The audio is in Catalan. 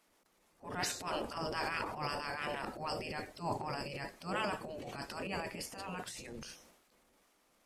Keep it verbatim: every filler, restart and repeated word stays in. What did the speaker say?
Correspon al degà o la degana o al director o la directora la convocatòria d'aquestes eleccions.